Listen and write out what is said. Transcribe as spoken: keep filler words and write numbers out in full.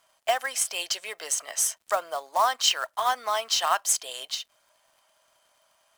every stage of your business, from the launch your online shop stage